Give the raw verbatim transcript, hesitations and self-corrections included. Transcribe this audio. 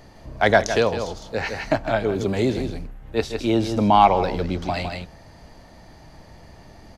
I got, I got chills. chills. It was amazing. This, this is the model that you'll be playing.